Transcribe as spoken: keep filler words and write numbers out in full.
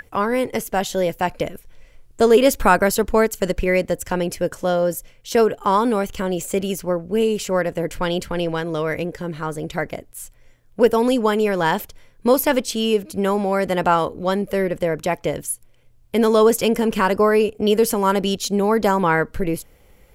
aren't especially effective. The latest progress reports for the period that's coming to a close showed all North County cities were way short of their twenty twenty-one lower income housing targets. With only one year left, most have achieved no more than about one-third of their objectives. In the lowest income category, neither Solana Beach nor Del Mar produced